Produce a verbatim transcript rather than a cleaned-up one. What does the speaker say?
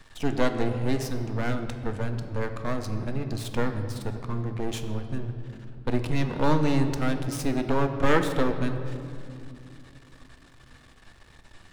Mister Dudley hastened round to prevent their causing any disturbance to the congregation within, but he came only in time to see the door burst open